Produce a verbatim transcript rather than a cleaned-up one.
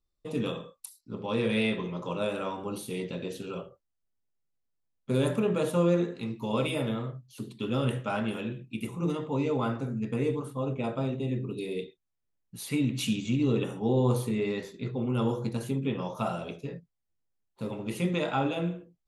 este lo, lo podía ver porque me acordaba de Dragon Ball Z, qué sé yo. Pero después lo empezó a ver en coreano, subtitulado en español, y te juro que no podía aguantar. Le pedí por favor que apague el tele porque, no sé, el chillido de las voces, es como una voz que está siempre enojada, ¿viste? O sea, como que siempre hablan